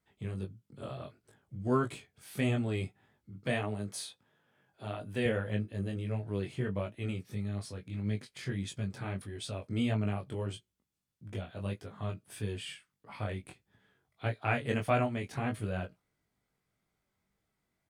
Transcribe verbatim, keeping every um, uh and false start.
you know, the uh, work-family balance uh, there, and, and then you don't really hear about anything else. Like, you know, make sure you spend time for yourself. Me, I'm an outdoors guy. I like to hunt, fish, hike. I, I and if I don't make time for that,